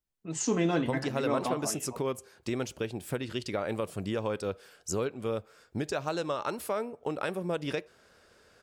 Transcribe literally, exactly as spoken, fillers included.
kommt die Halle manchmal ein bisschen zu kurz. Dementsprechend völlig richtiger Einwand von dir heute. Sollten wir mit der Halle mal anfangen und einfach mal direkt